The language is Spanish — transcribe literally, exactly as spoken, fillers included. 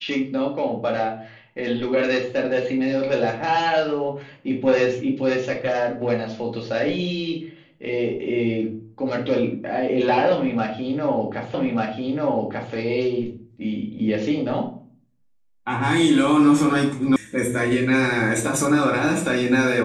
chic, ¿no? Como para el lugar de estar de así medio relajado y puedes, y puedes sacar buenas fotos ahí, eh, eh, comer tu hel- ah, helado, me imagino, o café, me imagino, o café y, y, y así, ¿no? Ajá, y luego no solo hay, no- está llena, esta zona dorada está llena de